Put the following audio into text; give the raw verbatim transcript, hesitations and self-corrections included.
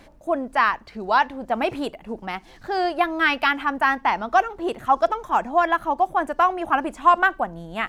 คุณจะถือว่าคุณจะไม่ผิดถูกไหมคือยังไงการทำจานแตกมันก็ต้องผิดเขาก็ต้องขอโทษแล้วเขาก็ควรจะต้องมีความรับผิดชอบมากกว่านี้